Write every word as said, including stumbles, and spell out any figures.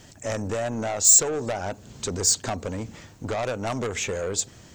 and then uh, sold that to this company, got a number of shares,